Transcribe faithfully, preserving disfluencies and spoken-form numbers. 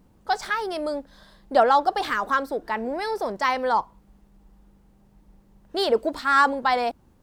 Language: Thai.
ก็ใช่ไงมึงเดี๋ยวเราก็ไปหาความสุขกันมึงไม่ต้องสนใจมันหรอกนี่เดี๋ยวกูพามึงไปเลย